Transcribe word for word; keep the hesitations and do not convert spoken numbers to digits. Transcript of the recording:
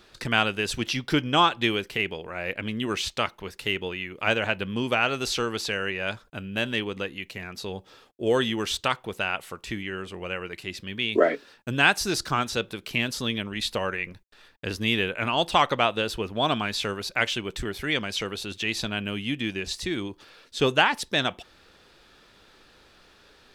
come out of this, which you could not do with cable, right? I mean, you were stuck with cable. You either had to move out of the service area and then they would let you cancel, or you were stuck with that for two years or whatever the case may be. Right. And that's this concept of canceling and restarting as needed. And I'll talk about this with one of my service, actually with two or three of my services. Jason, I know you do this too. So that's been a